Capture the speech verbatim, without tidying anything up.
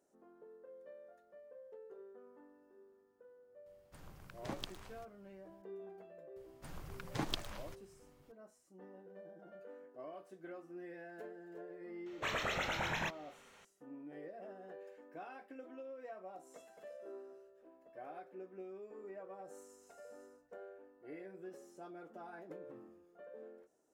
Oczy straszne, oczy grozne i опасные. Как люблю я вас, как люблю я вас in this summertime.